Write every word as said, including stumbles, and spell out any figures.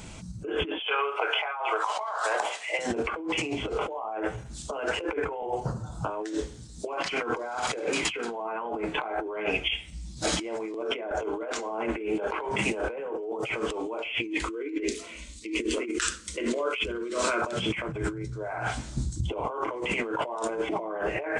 This just shows the cow's requirements and the protein supply on a typical uh, western Nebraska, eastern Wyoming type range. Again, we look at the red line being the protein available in terms of what she's grazing. You can see in March there we don't have much in terms of green grass. So her protein requirements are in